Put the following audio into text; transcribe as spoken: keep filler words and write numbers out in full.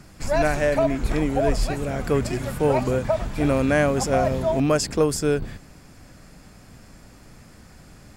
Not had any, any relationship with our coaches before, but you know now it's uh, we're much closer.